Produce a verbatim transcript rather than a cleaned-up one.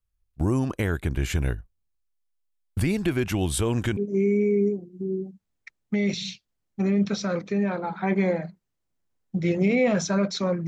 Room air conditioner. The individual zone con- دي ماشي. بعدين انت سألتني على حاجة دينية، أسألك سؤال